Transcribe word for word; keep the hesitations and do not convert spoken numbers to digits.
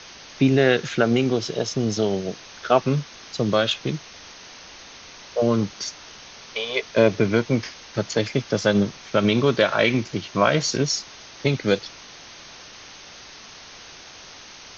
Viele Flamingos essen so Krabben zum Beispiel und die äh, bewirken tatsächlich, dass ein Flamingo, der eigentlich weiß ist, pink wird.